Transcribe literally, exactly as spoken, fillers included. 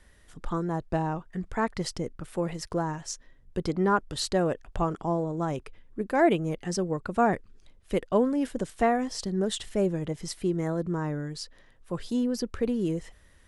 upon that bow, and practised it before his glass, but did not bestow it upon all alike, regarding it as a work of art, fit only for the fairest and most favoured of his female admirers, for he was a pretty youth,